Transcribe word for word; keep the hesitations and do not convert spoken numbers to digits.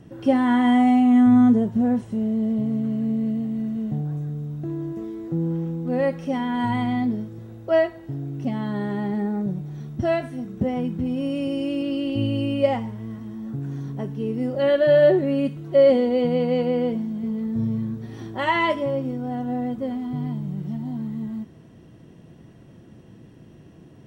Kinda perfect, we're kinda, we're kinda perfect, baby. Yeah, I give you everything, I give you everything.